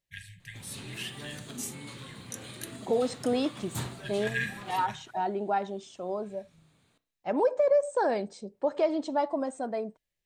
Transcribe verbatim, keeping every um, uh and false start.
Com os cliques, tem a, a linguagem Xhosa. É muito interessante, porque a gente vai começando a entender